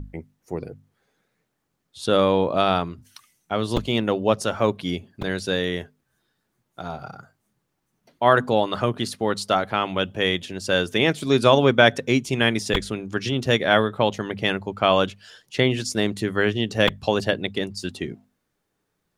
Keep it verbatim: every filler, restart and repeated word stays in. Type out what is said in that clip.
for them. So um, I was looking into what's a Hokie, and there's a uh, article on the Hokie Sports dot com webpage, and it says the answer leads all the way back to eighteen ninety-six when Virginia Tech Agriculture and Mechanical College changed its name to Virginia Tech Polytechnic Institute.